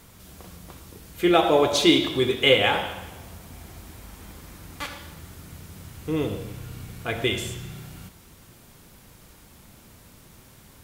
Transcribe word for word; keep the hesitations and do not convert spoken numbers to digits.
Fill up our cheek with air. Mm, like this.